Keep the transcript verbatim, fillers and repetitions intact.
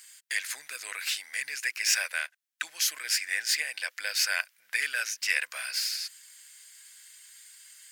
El fundador Jiménez de Quesada tuvo su residencia en la Plaza de las Yerbas.